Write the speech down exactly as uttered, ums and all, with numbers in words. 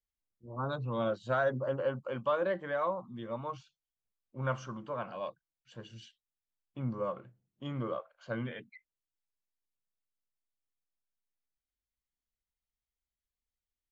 Ganas o ganas. O sea, el, el- el- el padre ha creado, digamos, un absoluto ganador. O sea, eso es indudable, indudable. O sea, el-